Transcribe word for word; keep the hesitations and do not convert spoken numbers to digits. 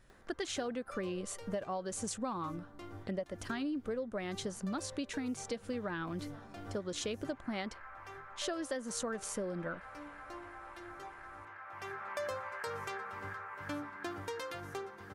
But the show decrees that all this is wrong, and that the tiny, brittle branches must be trained stiffly round till the shape of the plant shows as a sort of cylinder.